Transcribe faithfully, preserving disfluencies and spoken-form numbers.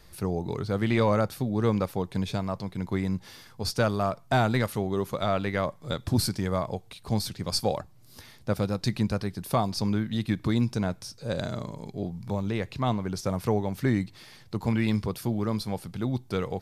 frågor. Så jag ville göra ett forum där folk kunde känna att de kunde gå in och ställa ärliga frågor och få ärliga, eh, positiva och konstruktiva svar. Därför att jag tycker inte att det riktigt fanns. Om du gick ut på internet eh, och var en lekman och ville ställa en fråga om flyg, då kom du in på ett forum som var för piloter och